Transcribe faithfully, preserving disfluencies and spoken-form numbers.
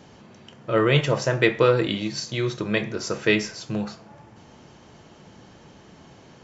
a range of sandpaper is used to make the surface smooth